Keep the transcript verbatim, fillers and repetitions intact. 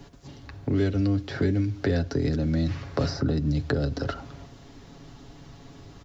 вернуть фильм пятый элемент последний кадр